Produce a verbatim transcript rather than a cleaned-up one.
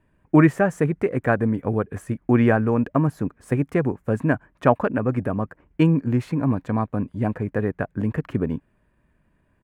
ꯑꯣꯔꯤꯁꯥ ꯁꯥꯍꯤꯇ꯭ꯌ academy award ꯑꯁꯤ ꯑꯣꯔꯤꯌꯥ ꯂꯣꯟ ꯑꯃꯁꯨꯡ ꯁꯥꯍꯤꯇ꯭ꯌꯕꯨ ꯐꯖꯅ ꯆꯥꯎꯈꯠꯅꯕꯒꯤꯗꯃꯛ ꯏꯪ ꯂꯤꯁꯤꯡ ꯑꯃ ꯆꯃꯥꯄꯟ ꯌꯥꯡꯈꯩ ꯇꯔꯦꯠꯇ ꯂꯤꯡꯈꯠꯈꯤꯕꯅꯤ꯫